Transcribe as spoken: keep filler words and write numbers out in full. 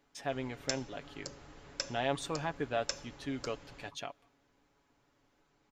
It's having a friend like you, and I am so happy that you two got to catch up.